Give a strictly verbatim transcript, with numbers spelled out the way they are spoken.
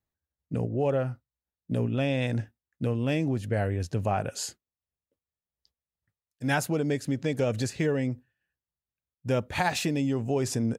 no water, no land, no language barriers divide us. And that's what it makes me think of, just hearing the passion in your voice and